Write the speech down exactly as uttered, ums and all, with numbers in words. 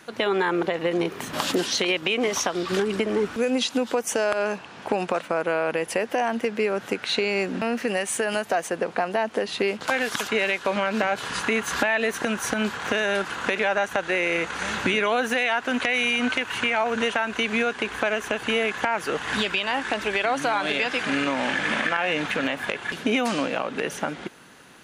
De eu n-am revenit. Nu știu, e bine sau nu e bine. Nici nu pot să cumpăr fără rețetă antibiotic și, în fine, sănătoase deocamdată și... Fără să fie recomandat, știți, mai ales când sunt uh, perioada asta de viroze, atunci ei încep și au deja antibiotic fără să fie cazul. E bine pentru viroză, nu antibiotic? E, nu, nu are niciun efect. Eu nu iau des antibiotic.